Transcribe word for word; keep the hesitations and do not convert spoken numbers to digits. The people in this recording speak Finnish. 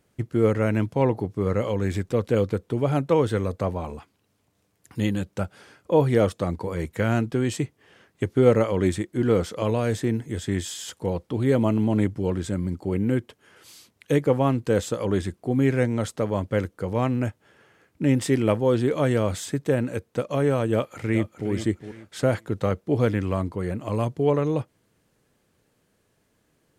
pyöräinen polkupyörä olisi toteutettu vähän toisella tavalla, niin että ohjaustanko ei kääntyisi ja pyörä olisi ylösalaisin ja siis koottu hieman monipuolisemmin kuin nyt, eikä vanteessa olisi kumirengasta, vaan pelkkä vanne, niin sillä voisi ajaa siten, että ajaja riippuisi sähkö- tai puhelinlankojen alapuolella